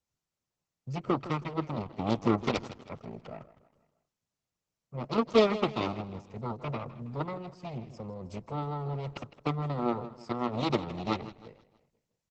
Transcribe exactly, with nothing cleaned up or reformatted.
塾を変えたことによって影響を受けなかったというか、まあ、影響は受けているんですけど、ただ、どのうち、その受講で買ったものをそのまま家でも見れるって